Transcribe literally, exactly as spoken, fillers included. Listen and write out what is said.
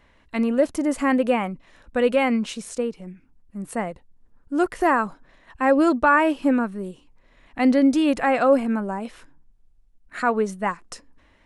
And he lifted his hand again, but again she stayed him, and said, Look thou, I will buy him of thee, and indeed I owe him a life. How is that?